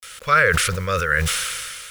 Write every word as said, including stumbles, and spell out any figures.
required for the mother and